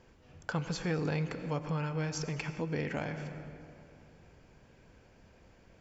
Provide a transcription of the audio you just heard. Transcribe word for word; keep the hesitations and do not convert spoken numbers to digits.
Compassvale Link, Wapona West and Keppel Bay Drive.